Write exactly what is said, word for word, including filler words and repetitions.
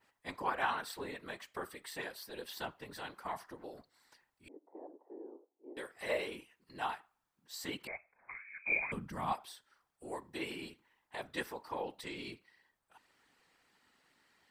And quite honestly, it makes perfect sense that if something's uncomfortable, you tend to either A, not seek out drops, or B, have difficulty